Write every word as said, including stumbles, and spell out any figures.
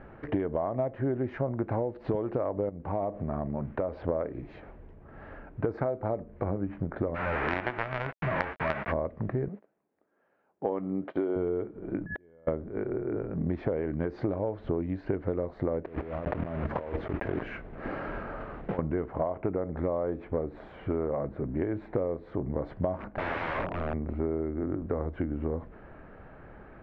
Der war natürlich schon getauft, sollte aber einen Paten haben und das war ich. Deshalb habe hab ich eine kleine Rede gehalten auf mein Patenkind und äh, der äh, Michael Nesselhauf, so hieß der Verlagsleiter, der hatte meine Frau zu Tisch. Und der fragte dann gleich, was, äh, also wer ist das und was macht das? Und äh, da hat sie gesagt,